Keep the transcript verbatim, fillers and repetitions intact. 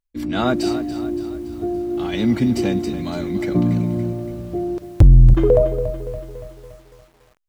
If not, I am content in my own company.